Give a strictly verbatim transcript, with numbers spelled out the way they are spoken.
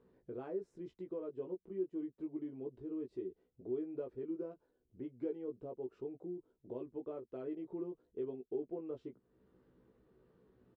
রায়ের সৃষ্টি করা জনপ্রিয় চরিত্রগুলির মধ্যে রয়েছে গোয়েন্দা ফেলুদা, বিজ্ঞানী অধ্যাপক শঙ্কু, গল্পকার তারিণী খুড়ো এবং ঔপন্যাসিক